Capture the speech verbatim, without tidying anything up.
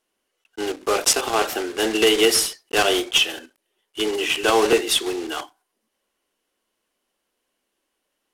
نبرتسخ غير ثمدان لاياس اغيتشان ينجلا ولا دي سوينا